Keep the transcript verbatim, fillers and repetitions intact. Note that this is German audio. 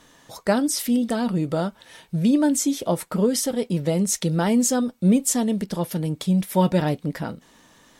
auch ganz viel darüber, wie man sich auf größere Events gemeinsam mit seinem betroffenen Kind vorbereiten kann.